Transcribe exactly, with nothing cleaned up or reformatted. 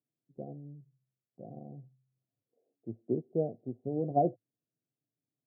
Dann, da. Du stehst ja, du so ein Reiz.